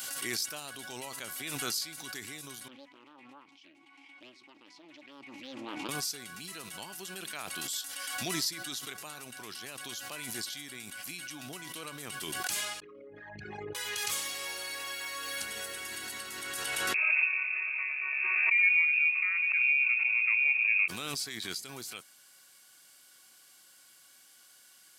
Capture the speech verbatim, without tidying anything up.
Estado coloca à venda cinco terrenos no litoral norte. Exportação de gado vivo avança e mira novos mercados. Municípios preparam projetos para investir em vídeo monitoramento. Lança e gestão estratégica.